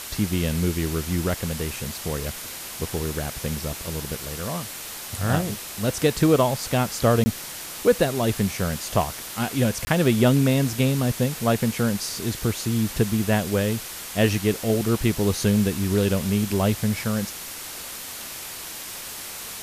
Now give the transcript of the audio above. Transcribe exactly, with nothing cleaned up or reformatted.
T V and movie review recommendations for you before we wrap things up a little bit later on. All right. Uh, let's get to it all, Scott, starting with that life insurance talk. Uh, you know, it's kind of a young man's game, I think. Life insurance is perceived to be that way. As you get older, people assume that you really don't need life insurance.